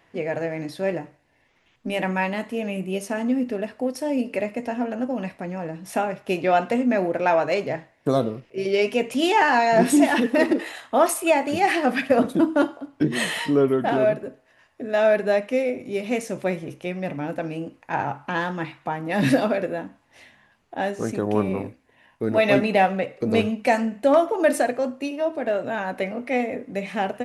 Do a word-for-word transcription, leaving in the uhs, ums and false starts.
llegar de Venezuela. Mi hermana tiene diez años y tú la escuchas y crees que estás hablando con una española, ¿sabes? Que yo antes me burlaba de ella. Claro. Y yo dije, tía, o sea, hostia, tía, pero Claro, la claro. verdad, la verdad que, y es eso, pues, y es que mi hermano también a- ama España, la verdad. Ay, qué Así que, bueno. Bueno, bueno, ay, mira, me, me cuéntame. encantó conversar contigo, pero nada, tengo que dejarte